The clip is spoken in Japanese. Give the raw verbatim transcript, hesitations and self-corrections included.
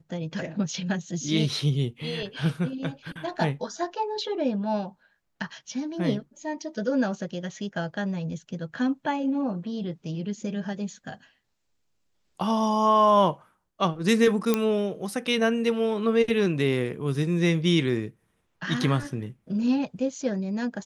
たりとかもしますいえし、いえいえ。で、で、なんかはい、お酒の種類も、あ、ちなみに、岩はい。尾さんちょっとどんなお酒が好きかわかんないんですけど、乾杯のビールって許せる派ですか？ああ、あ、全然僕もお酒何でも飲めるんで、もう全然ビールいきまあすね。あー、ね、ですよね。なんか